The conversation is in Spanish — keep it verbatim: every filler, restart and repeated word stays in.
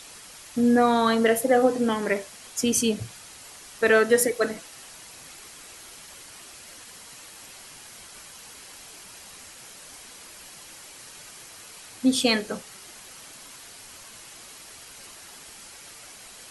No, en Brasil es otro nombre. Sí, sí, pero yo sé cuál es. Vigento.